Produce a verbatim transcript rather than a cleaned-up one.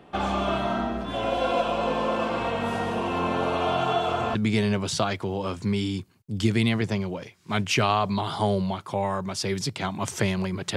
The beginning of a cycle of me giving everything away. My job, my home, my car, my savings account, my family, my